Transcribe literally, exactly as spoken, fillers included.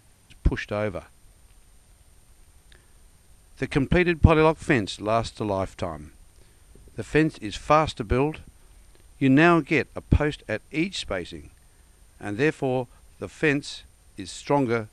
It's pushed over. The completed polylock fence lasts a lifetime. The fence is fast to build. You now get a post at each spacing, and therefore the fence is stronger